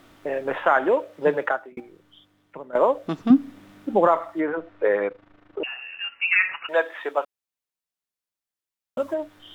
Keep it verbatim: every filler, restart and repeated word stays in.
ε, μεσάλιο, δεν είναι κάτι τρομερό. Mm-hmm. Υπογράφει ε, μια της